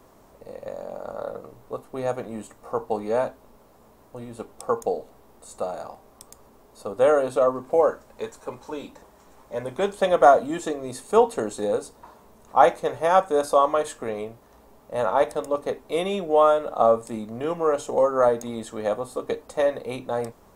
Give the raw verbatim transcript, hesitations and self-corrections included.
And let's, we haven't used purple yet. We'll use a purple style. So there is our report. It's complete. And the good thing about using these filters is I can have this on my screen and I can look at any one of the numerous order I Ds we have. Let's look at ten, eight, nine.